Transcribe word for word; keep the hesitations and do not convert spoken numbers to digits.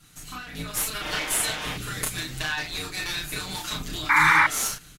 Part of your sort of like self-improvement that you're going to feel more comfortable in your